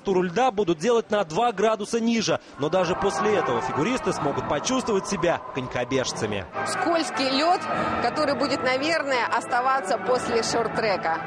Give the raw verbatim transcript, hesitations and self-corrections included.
Температуру льда будут делать на два градуса ниже, но даже после этого фигуристы смогут почувствовать себя конькобежцами. Скользкий лед, который будет, наверное, оставаться после шорт-трека.